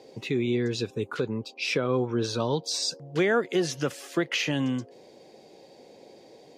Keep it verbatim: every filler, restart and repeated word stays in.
two years if they couldn't show results. Where is the friction